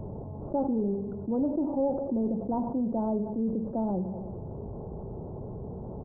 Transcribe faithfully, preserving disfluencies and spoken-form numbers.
Suddenly, one of the hawks made a flashing dive through the sky.